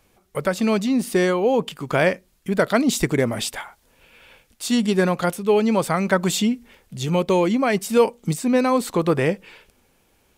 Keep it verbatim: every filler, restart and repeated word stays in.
私の人生を大きく変え、豊かにしてくれました。地域での活動にも参画し、地元を今一度見つめ直すことで、